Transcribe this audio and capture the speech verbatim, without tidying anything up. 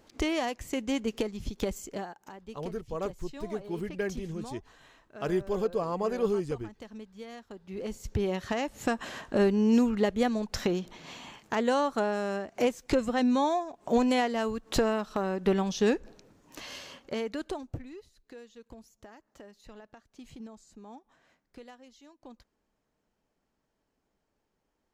à accéder des qualifications à des আমাদের পাড়ার প্রত্যেকে কোভিড নাইনটিন হয়েছে আর এরপর হয়তো আমাদেরও হয়ে যাবে intermédiaire du S P R F euh, nous l'a bien montré. Alors euh, est-ce que vraiment on est à la hauteur euh, de l'enjeu? Et d'autant plus que je constate sur la partie financement que la région compte